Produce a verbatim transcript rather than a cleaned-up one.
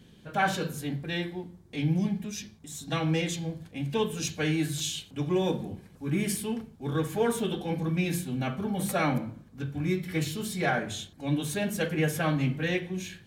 A taxa de desemprego em muitos, se não mesmo em todos os países do globo. Por isso, o reforço do compromisso na promoção de políticas sociais conducentes à criação de empregos